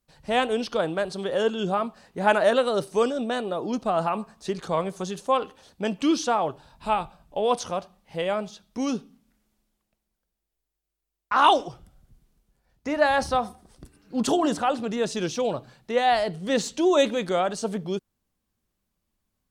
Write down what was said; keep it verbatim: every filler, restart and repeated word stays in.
Herren ønsker en mand, som vil adlyde ham. Ja, han har allerede fundet manden og udpeget ham til konge for sit folk. Men du, Saul, har overtrådt Herrens bud. Au! Det, der er så utroligt træls med de her situationer, det er, at hvis du ikke vil gøre det, så vil Gud